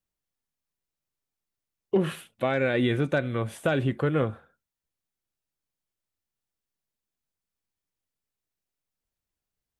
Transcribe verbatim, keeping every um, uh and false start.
Uf, para, y eso tan nostálgico, ¿no?